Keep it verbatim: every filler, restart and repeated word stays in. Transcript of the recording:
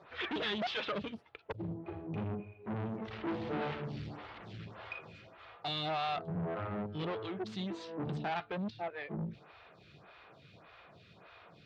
Financial. Uh, little oopsies has happened.